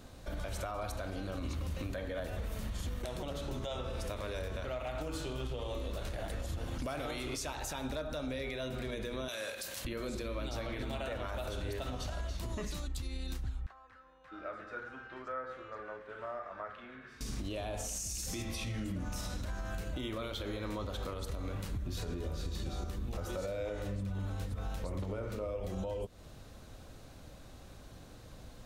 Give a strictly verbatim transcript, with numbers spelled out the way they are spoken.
Estava bastant in amb un Tanqueray. Està molt escoltat. Està ratlladeta. Però recursos o Tanqueray. Bueno, i s'ha entrat també, que era el primer tema, jo continuo pensant que és un tema. Estan molt sacs. A mitjans d'octubre surt el nou tema a Makings. Yes! Bitchute! I bueno, se vienen moltes coses també. I seria, sí, sí, sí. Estarem per novembre, algun vol.